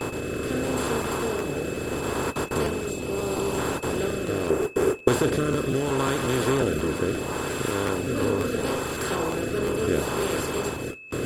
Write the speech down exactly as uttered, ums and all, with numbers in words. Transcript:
Does it turn up more like New Zealand, do you think? Um, or, yeah.